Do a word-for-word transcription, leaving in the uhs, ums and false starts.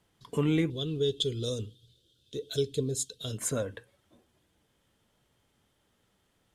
"Only one way to learn," the alchemist answered.